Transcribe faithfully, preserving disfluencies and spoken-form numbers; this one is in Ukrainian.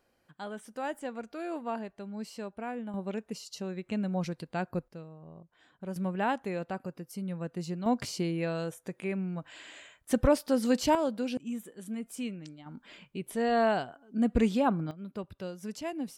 Але ситуація вартує уваги, тому що правильно говорити, що чоловіки не можуть отак от о, розмовляти і отак от оцінювати жінок ще й о, з таким... Це просто звучало дуже із знеціненням. І це неприємно. Ну, тобто, звичайно,